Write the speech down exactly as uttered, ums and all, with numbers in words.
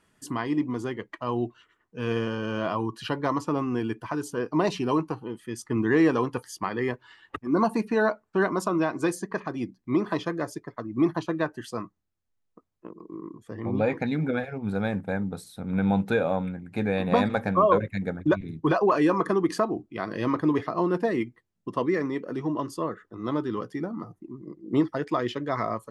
اسماعيلي بمزاجك، او او تشجع مثلا الاتحاد السعودي، ماشي لو انت في اسكندريه، لو انت في الاسماعيليه. انما في فرق فرق مثلا زي السكه الحديد، مين هيشجع السكه الحديد؟ مين هيشجع الترسانه؟ فاهمني؟ والله كان ليهم جماهيرهم زمان، فاهم، بس من المنطقة من كده يعني، أيام ما بس كان اه الدوري كان لا جماهيري. ولا وايام ما كانوا بيكسبوا، يعني ايام ما كانوا بيحققوا نتائج، وطبيعي ان يبقى ليهم انصار. انما دلوقتي لا، ما مين هيطلع يشجع